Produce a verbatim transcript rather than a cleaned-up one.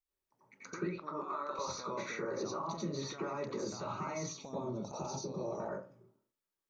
Greek marble sculpture is often described as the highest form of classical art.